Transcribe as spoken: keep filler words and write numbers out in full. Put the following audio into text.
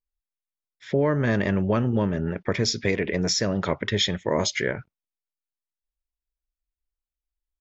Four men and one woman participated in the sailing competition for Austria.